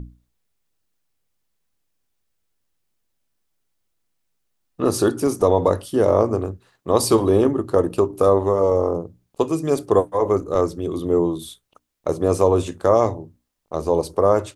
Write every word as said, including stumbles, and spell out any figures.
Na certeza, dá uma baqueada, né? Nossa, eu lembro, cara, que eu tava. Todas as minhas provas, as, mi- os meus, as minhas aulas de carro, as aulas práticas,